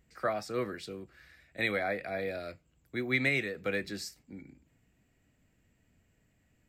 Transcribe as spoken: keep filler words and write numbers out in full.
cross over. So anyway, I, I uh, we, we made it, but it just